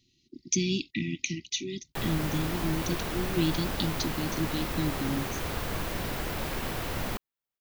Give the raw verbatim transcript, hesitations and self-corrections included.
They are captured and then wounded or ridden into battle by Goblins.